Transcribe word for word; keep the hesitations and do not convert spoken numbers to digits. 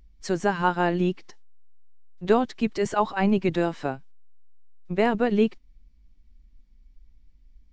zur Sahara liegt. Dort gibt es auch einige Dörfer. Berber legt